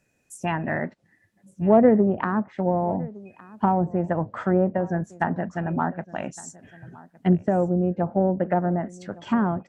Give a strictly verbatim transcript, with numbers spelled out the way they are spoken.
standard. What are the actual policies that will create those incentives in the marketplace? And so we need to hold the governments to account